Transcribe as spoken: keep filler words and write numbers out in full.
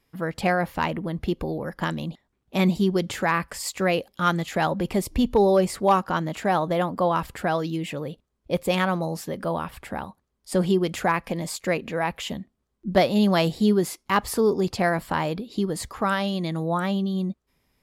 never terrified when people were coming. And he would track straight on the trail because people always walk on the trail. They don't go off trail usually. It's animals that go off trail. So he would track in a straight direction. But anyway, he was absolutely terrified. He was crying and whining.